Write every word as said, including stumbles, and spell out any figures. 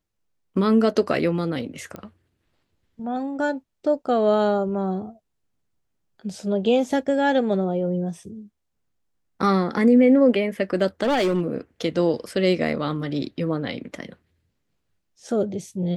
漫画とか読まないんですか？漫画とかは、まあ、その原作があるものは読みますね。ああ、アニメの原作だったら読むけど、それ以外はあんまり読まないみたいな。そうですね。